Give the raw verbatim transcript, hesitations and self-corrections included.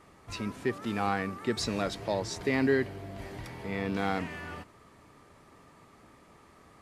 nineteen fifty-nine Gibson Les Paul Standard, and uh,